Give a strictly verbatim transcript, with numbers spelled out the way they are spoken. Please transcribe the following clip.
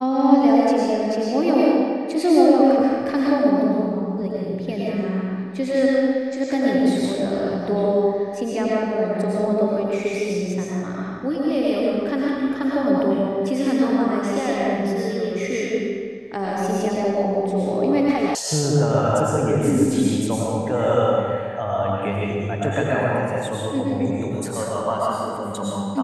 哦，了解了解。我有，就是我有看看过很多的影片啊，就是就是跟你说的，很多新加坡人周末都会去行山嘛。我也有看看看过很多，其实很多马来西亚人也是有去呃新加坡工作，因为太阳。是的，这个也是其中一个呃原因吧。就刚刚我在说，如果我们堵车的话是五分钟不到